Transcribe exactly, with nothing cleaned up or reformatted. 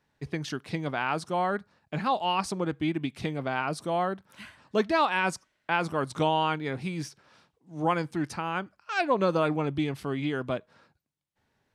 He thinks you're king of Asgard. And how awesome would it be to be king of Asgard? Like now As- Asgard's gone. You know, he's running through time. I don't know that I'd want to be him for a year, but